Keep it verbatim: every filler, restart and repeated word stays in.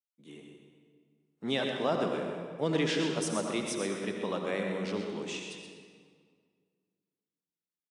Не откладывая, он решил осмотреть свою предполагаемую жилплощадь.